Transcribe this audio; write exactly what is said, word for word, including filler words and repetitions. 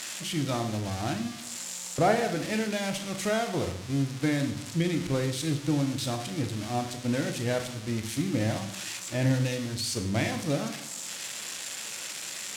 She's on the line. But I have an international traveler who's been many places doing something as an entrepreneur. She happens to be female, and her name is Samantha.